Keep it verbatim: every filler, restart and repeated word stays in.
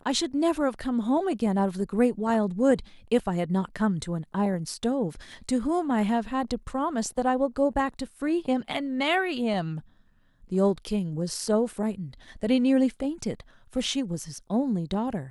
I should never have come home again out of the great wild wood if I had not come to an iron stove, to whom I have had to promise that I will go back to free him and marry him." The old king was so frightened that he nearly fainted, for she was his only daughter.